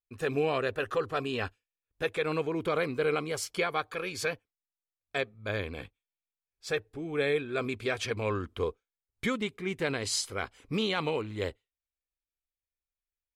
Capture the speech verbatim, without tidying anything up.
Te muore per colpa mia, perché non ho voluto rendere la mia schiava a Crise? Ebbene, seppure ella mi piace molto, più di Clitenestra, mia moglie,